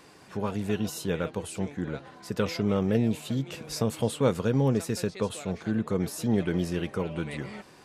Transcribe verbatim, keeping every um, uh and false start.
pour arriver ici à la Portioncule. C'est un chemin magnifique. Saint François a vraiment laissé cette portioncule comme signe de miséricorde de Dieu.